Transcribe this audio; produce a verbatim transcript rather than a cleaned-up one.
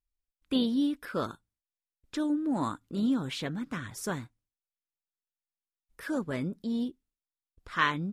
第一课，周末你有什么打算？课文一，谈